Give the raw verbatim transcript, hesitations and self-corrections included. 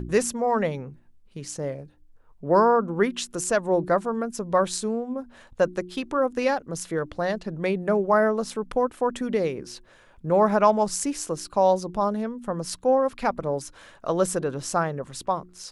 "This morning," he said, "word reached the several governments of Barsoom that the keeper of the atmosphere plant had made no wireless report for two days, nor had almost ceaseless calls upon him from a score of capitals elicited a sign of response.